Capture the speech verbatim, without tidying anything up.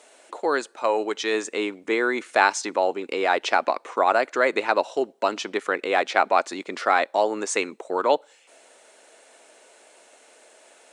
Core is Poe, which is a very fast evolving A I chatbot product, right? They have a whole bunch of different A I chatbots that you can try all in the same portal.